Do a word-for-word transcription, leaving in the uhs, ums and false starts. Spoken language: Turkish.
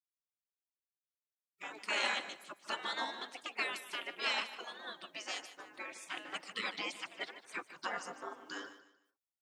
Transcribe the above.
Kanka yani çok zaman olmadı ki görüşseli, bir ay falan oldu biz en son görüşseli. Ne kadar öyle hesaplarım hiç yok kadar zamandı.